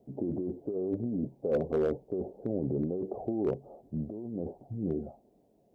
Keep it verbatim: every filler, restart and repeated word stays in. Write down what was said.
que desservie par la station de métro d'Aumesnil.